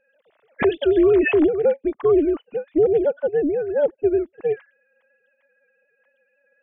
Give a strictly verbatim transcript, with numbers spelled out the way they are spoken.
Esta es la geográfico-ilustración en la Academia de Arte del T E C.